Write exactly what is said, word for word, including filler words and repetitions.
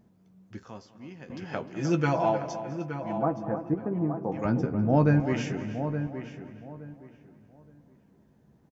Because we had to help Isabel out, we might have taken him for granted more than we should.